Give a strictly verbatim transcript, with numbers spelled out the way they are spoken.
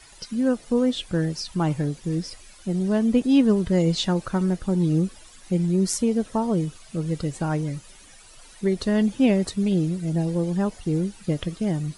You are foolish birds, my herders, and when the evil day shall come upon you, and you see the folly of your desire, return here to me, and I will help you yet again.